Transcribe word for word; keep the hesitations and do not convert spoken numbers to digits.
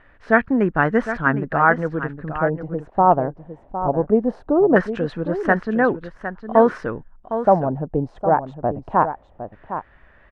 Certainly by this time the gardener would have complained to his father. Probably the schoolmistress would have sent a note. Also, someone had been scratched by the cat.